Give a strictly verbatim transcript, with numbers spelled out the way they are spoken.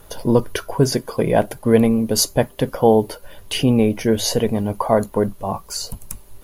looked quizzically at the grinning, bespectacled teenager sitting in a cardboard box.